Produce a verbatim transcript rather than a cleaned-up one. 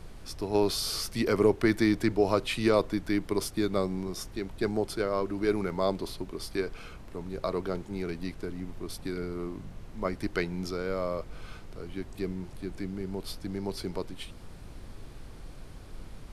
z toho, z té Evropy, ty, ty bohatší a ty, ty prostě na, s těm, těm moc já důvěru nemám, to jsou prostě pro mě arrogantní lidi, kteří prostě mají ty peníze a takže k těm, těm ty mi moc, ty mi moc sympatiční.